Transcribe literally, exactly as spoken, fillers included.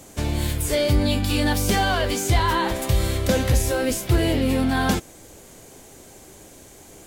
Ценники на все висят, только совесть пылью на